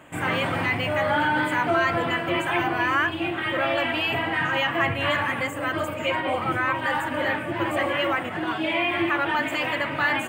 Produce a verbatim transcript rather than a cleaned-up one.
Saya mengadakan buka bersama dengan tim Sahara. Kurang lebih yang hadir ada seratus tiga puluh orang dan sembilan puluh persen wanita. Harapan saya ke depan